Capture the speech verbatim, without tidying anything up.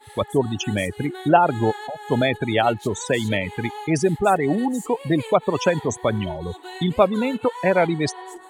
quattordici metri, largo otto metri, alto sei metri, esemplare unico del quattrocento spagnolo. Il pavimento era rivestito